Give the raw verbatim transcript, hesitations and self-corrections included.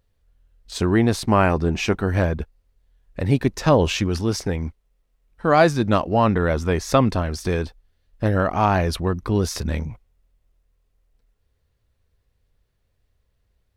Serena smiled and shook her head, and he could tell she was listening. Her eyes did not wander as they sometimes did, and her eyes were glistening.